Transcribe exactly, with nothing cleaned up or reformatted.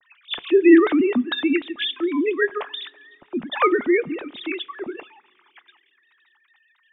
To the Iranian embassy is extremely rigorous. The photography of the embassy is prohibited.